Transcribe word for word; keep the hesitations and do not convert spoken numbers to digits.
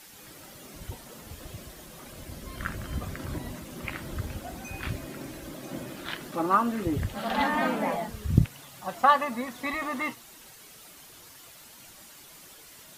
प्रणाम दीदी। अच्छा दीदी, श्री विधि